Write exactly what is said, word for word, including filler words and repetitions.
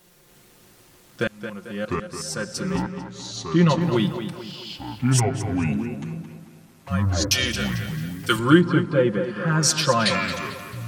Then one of the elders said to me, "Do not weep. My student, the root of David has triumphed.